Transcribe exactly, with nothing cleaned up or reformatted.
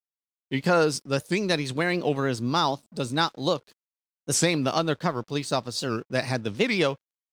because the thing that he's wearing over his mouth does not look the same. The undercover police officer that had the video